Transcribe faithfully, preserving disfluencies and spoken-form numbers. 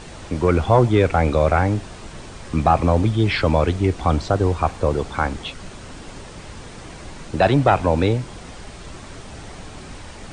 گلهای رنگارنگ، برنامه شماره پانصد و هفتاد و پنج. در این برنامه